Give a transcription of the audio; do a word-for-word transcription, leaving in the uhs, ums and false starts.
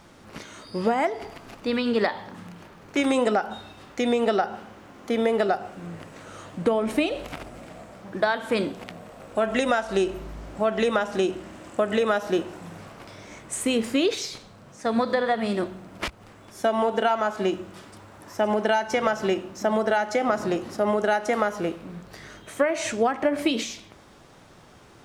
Well, Timingila. Timingila. Timingila. Timingila. Dolphin. Dolphin. Hodli masli. Hodli masli. Hodli masli. Sea fish. Samudrada meenu. Samudra masli. Samudrache masli. Samudrache masli. Samudrache masli. Fresh water fish.